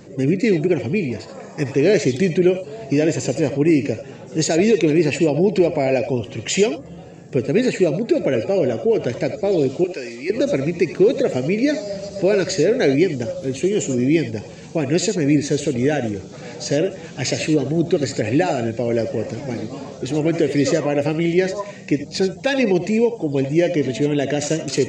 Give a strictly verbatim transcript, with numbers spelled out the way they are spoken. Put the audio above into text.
Memiti implica a las familias, entregar ese título y dar esa certeza jurídica. Es sabido que Memiti es ayuda mutua para la construcción, pero también es ayuda mutua para el pago de la cuota. Este pago de cuota de vivienda permite que otras familias puedan acceder a una vivienda, el sueño de su vivienda. Bueno, eso es Memiti, ser solidario, ser esa ayuda mutua que se traslada en el pago de la cuota. Bueno, es un momento de felicidad para las familias que son tan emotivos como el día que recibieron la casa y se